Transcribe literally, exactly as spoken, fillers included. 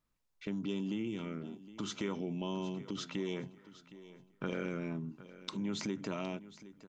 J'aime bien lire euh, tout ce qui est roman, tout ce qui est euh, newsletter,